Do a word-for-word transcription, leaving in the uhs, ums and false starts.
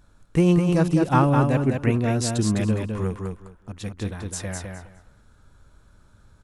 Think of the hour that would bring us to Meadow Brook, objected Aunt Sarah.